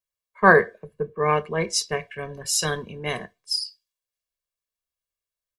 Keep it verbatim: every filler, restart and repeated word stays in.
part of the broad light spectrum the Sun emits.